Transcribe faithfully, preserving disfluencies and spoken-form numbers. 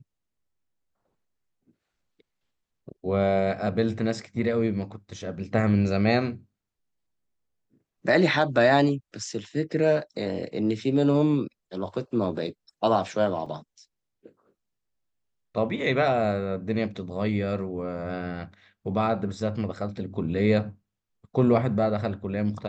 وقابلت ناس كتير قوي ما كنتش قابلتها من زمان. بقالي حبة يعني، بس الفكرة آه، إن في منهم علاقتنا بقت أضعف شوية مع بعض. طبيعي بقى، الدنيا بتتغير و... وبعد بالذات ما دخلت الكلية، كل واحد بقى دخل كلية